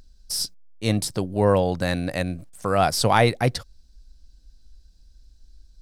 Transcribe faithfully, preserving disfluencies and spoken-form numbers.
into the world and and for us. So I I.